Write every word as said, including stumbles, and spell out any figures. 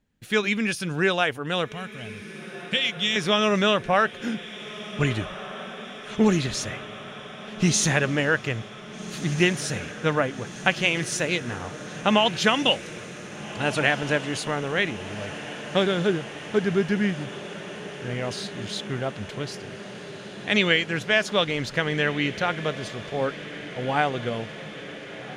I feel even just in real life, or Miller Park, rather. Hey, guys, want to go to Miller Park? What do you do? What did he just say? He said American. He didn't say it the right way. I can't even say it now. I'm all jumbled. That's what happens after you swear on the radio. You're like, and you're all you're screwed up and twisted. Anyway, there's basketball games coming there. We had talked about this report a while ago.